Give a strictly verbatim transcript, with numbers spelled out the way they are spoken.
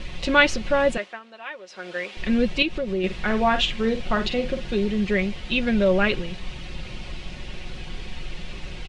To my surprise, I found that I was hungry, and with deep relief I watched Ruth partake of food and drink, even though lightly.